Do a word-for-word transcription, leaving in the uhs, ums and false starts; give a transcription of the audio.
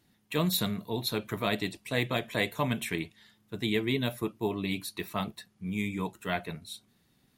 Johnson also provided play-by-play commentary for the Arena Football League's defunct New York Dragons.